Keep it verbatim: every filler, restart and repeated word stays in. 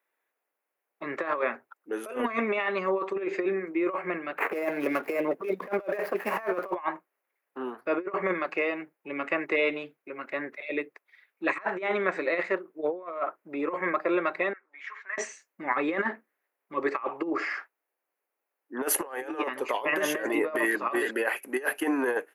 انتهوا يعني. بالظبط. فالمهم يعني هو طول الفيلم بيروح من مكان لمكان، وكل مكان بقى بيحصل فيه حاجة طبعا. مم. فبيروح من مكان لمكان تاني لمكان تالت، لحد يعني ما في الآخر وهو بيروح من مكان لمكان بيشوف ناس معينة ما بيتعضوش. ناس معينة ما يعني اشمعنى بتتعضش، الناس دي يعني بقى ما بي- بي- بتتعضش؟ بيحكي, بيحكي ان